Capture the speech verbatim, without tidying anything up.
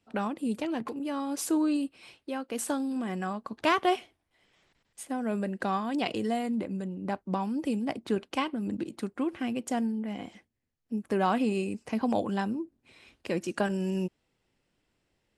Đó thì chắc là cũng do xui, do cái sân mà nó có cát ấy. Sau rồi mình có nhảy lên để mình đập bóng thì nó lại trượt cát và mình bị trượt rút hai cái chân và từ đó thì thấy không ổn lắm. Kiểu chỉ cần